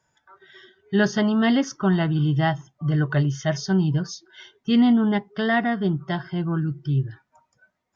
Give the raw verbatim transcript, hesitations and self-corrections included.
Los animales con la habilidad de localizar sonidos tienen una clara ventaja evolutiva.